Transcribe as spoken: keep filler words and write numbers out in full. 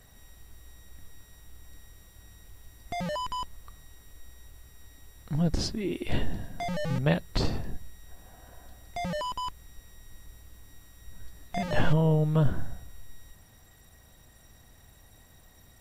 Let's see. Met. And home.